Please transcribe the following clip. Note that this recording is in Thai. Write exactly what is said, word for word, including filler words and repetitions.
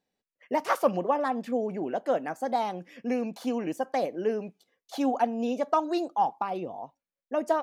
และถ้าสมมุติว่ารันทรูอยู่แล้วเกิดนักแสดงลืมคิวหรือสเตจลืมคิวอันนี้จะต้องวิ่งออกไปเหรอเราจะ